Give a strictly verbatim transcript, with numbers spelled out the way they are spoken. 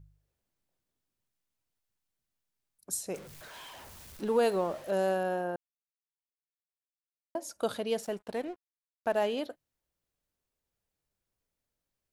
Sí. Luego, eh, ¿cogerías el tren para ir?